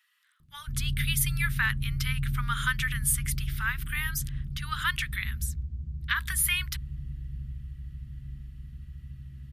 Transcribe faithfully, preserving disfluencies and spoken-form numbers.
while decreasing your fat intake from one hundred sixty-five grams to one hundred grams. At the same time,